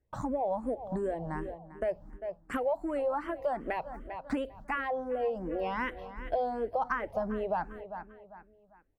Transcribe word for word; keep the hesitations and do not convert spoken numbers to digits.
เขาบอกว่าหกเดือนนะแต่เขาก็คุยว่าถ้าเกิดแบบคลิกกันอะไรอย่างเงี้ยเออก็อาจจะมีแบบ